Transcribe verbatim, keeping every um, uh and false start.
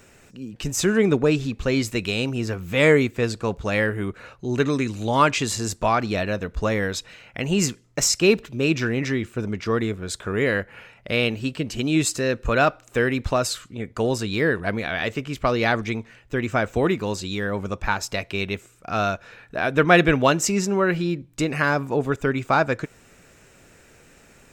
Considering the way he plays the game, he's a very physical player who literally launches his body at other players, and he's escaped major injury for the majority of his career, and he continues to put up thirty plus you know, goals a year. I mean, I think he's probably averaging thirty-five, forty goals a year over the past decade. If uh, there might have been one season where he didn't have over thirty-five, I could